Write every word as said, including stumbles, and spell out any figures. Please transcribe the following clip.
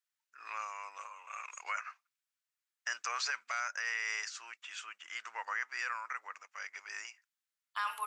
No, no, no, no. Bueno. Entonces, va, eh, sushi, sushi. ¿Y tu papá qué pidieron? No recuerdas, ¿para qué pedí?